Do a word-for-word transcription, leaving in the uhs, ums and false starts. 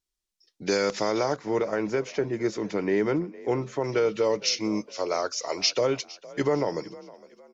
Der Verlag wurde ein selbstständiges Unternehmen und von der Deutschen Verlagsanstalt übernommen.